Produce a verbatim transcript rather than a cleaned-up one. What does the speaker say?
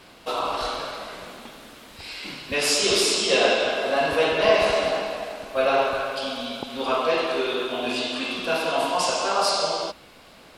Merci aussi à la nouvelle mère, voilà, qui nous rappelle qu'on ne vit plus tout à fait en France à Tarascon.